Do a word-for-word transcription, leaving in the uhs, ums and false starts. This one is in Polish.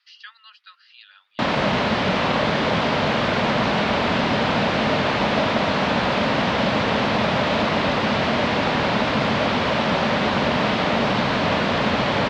Ściągnąć tę chwilę.